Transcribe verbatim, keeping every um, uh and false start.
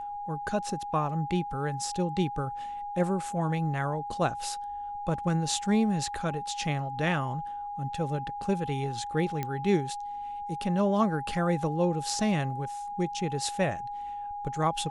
or cuts its bottom deeper and still deeper, ever forming narrow clefts. But when the stream has cut its channel down until the declivity is greatly reduced, it can no longer carry the load of sand with which it is fed, but drops